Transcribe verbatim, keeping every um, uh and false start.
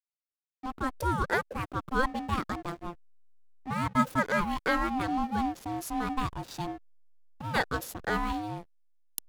Mokoto akra kɔkɔɔ bi da ɔda hɔ. N'abasa are ara na mmɔbɔ ne sunsuma da ɛhyɛm. Na ɔso ara yɛ.